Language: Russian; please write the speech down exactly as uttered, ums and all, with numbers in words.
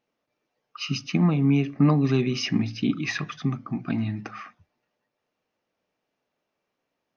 Система имеет много зависимостей и собственных компонентов